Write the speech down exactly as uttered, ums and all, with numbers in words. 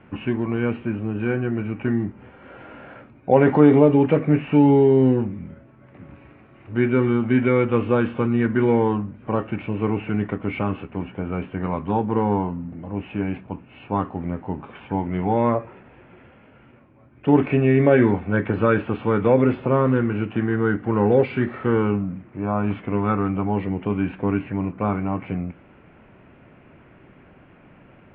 Sigurno jeste iznenađenje, međutim, onaj koji je gledao utakmicu video je da zaista nije bilo praktično za Rusiju nikakve šanse. Turska je zaista igrala dobro, Rusija je ispod svakog nekog svog nivoa. Turkinje imaju neke zaista svoje dobre strane, međutim imaju puno loših. Ja iskreno verujem da možemo to da iskoristimo na pravi način.